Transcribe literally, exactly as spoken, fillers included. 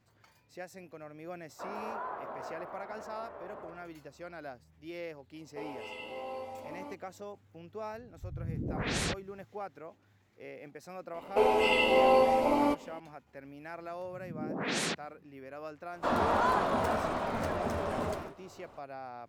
Se hacen con hormigones, sí, especiales para calzada, pero con una habilitación a las diez o quince días. En este caso puntual, nosotros estamos hoy lunes cuatro, eh, empezando a trabajar, ya vamos a terminar la obra y va a estar liberado al tránsito. Noticia para,